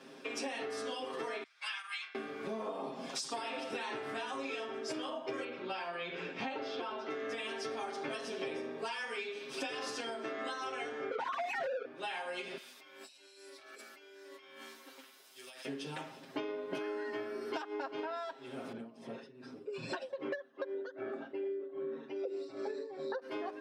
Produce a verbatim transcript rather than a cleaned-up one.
ten, smoke break, Larry. Oh, spike that, Valium, smoke break, Larry. Headshots, dance cards, resumes, Larry. Faster, louder, Larry. You like your job? You have no fucking clue.